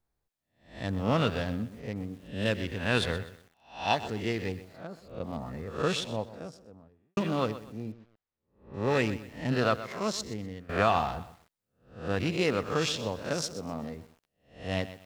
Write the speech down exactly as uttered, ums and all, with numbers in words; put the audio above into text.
And one of them, King Nebuchadnezzar, actually gave a testimony, a personal testimony. I don't know if he really ended up trusting in God, but he gave a personal testimony that